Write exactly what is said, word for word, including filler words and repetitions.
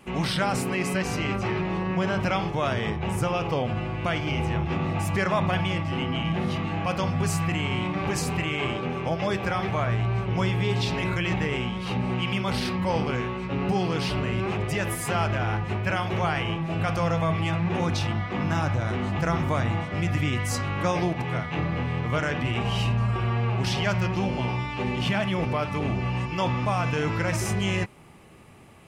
ужасные соседи, мы на трамвае золотом поедем. Сперва помедленней, потом быстрей, быстрей. О, мой трамвай, мой вечный холидей. И мимо школы, булочной, детсада, трамвай, которого мне очень надо. Трамвай, медведь, голубка, воробей. Уж я-то думал, я не упаду, но падаю краснее.